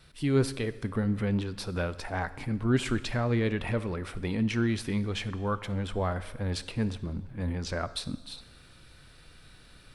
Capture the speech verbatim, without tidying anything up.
Hugh escaped the grim vengeance of that attack, and Bruce retaliated heavily for the injuries the English had worked on his wife and his kinsmen in his absence.